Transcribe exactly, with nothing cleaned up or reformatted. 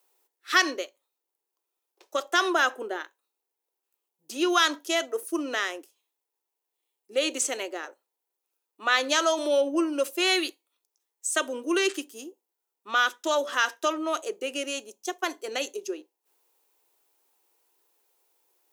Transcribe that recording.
hande ko Tambacounda diwan keddo funnange leydi Sénégal ma nyalomo wulno fewi sabu nguleykiki ma tow ha tolno e degereji capanɗe nayi e joyi